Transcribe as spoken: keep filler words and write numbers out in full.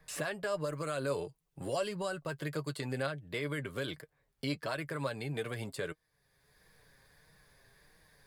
Santa బార్బరాలో volleyball పత్రికకు చెందిన David విల్క్ ఈ కార్యక్రమాన్ని నిర్వహించారు.